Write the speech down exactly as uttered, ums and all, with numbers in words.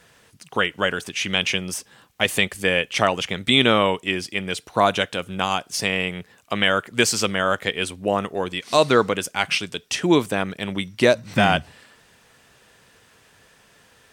great writers that she mentions. I think that Childish Gambino is in this project of not saying America, This Is America is one or the other, but is actually the two of them. And we get hmm. that